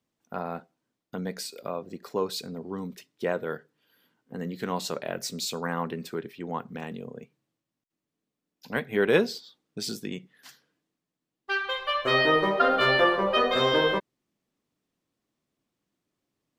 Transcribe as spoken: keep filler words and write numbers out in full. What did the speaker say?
uh, a mix of the close and the room together. And then you can also add some surround into it if you want manually. All right, here it is. This is the